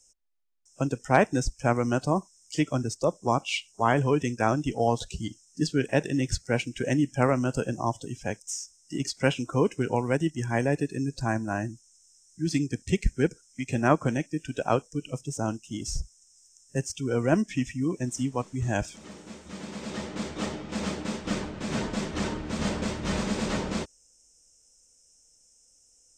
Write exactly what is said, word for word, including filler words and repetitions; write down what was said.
On the brightness parameter, click on the stopwatch while holding down the Alt key. This will add an expression to any parameter in After Effects. The expression code will already be highlighted in the timeline. Using the pick whip, we can now connect it to the output of the sound keys. Let's do a RAM preview and see what we have.